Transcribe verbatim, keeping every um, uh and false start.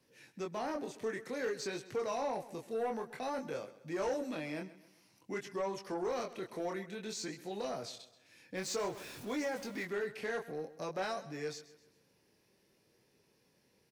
The Bible's pretty clear. It says, put off the former conduct, the old man, which grows corrupt according to deceitful lust. And so we have to be very careful about this.